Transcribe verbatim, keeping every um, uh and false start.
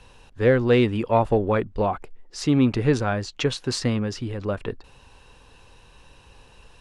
There lay the awful white block, seeming to his eyes just the same as he had left it.